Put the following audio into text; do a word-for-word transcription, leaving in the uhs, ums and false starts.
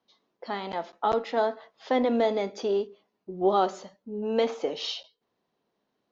kind of ultra femininity was missish.